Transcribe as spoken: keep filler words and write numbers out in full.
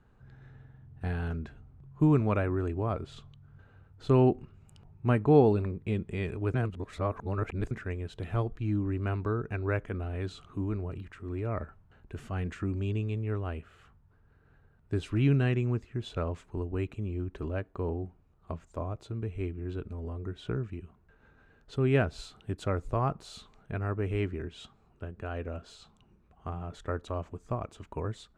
and who and what I really was. So my goal in, in, in with mentoring is to help you remember and recognize who and what you truly are, to find true meaning in your life. This reuniting with yourself will awaken you to let go of thoughts and behaviors that no longer serve you. So yes, it's our thoughts and our behaviors that guide us. Uh, starts off with thoughts, of course.